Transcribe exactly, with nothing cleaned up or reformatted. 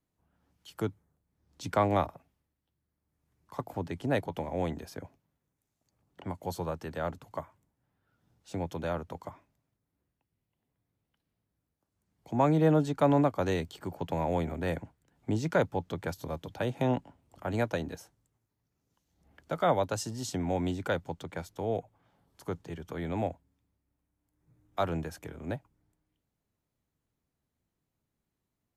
聞く時間が確保できないことが多いんですよ。まあ子育てであるとか仕事であるとか、細切れの時間の中で聞くことが多いので、短いポッドキャストだと大変ありがたいんです。だから私自身も短いポッドキャストを作っているというのもあるんですけれどね。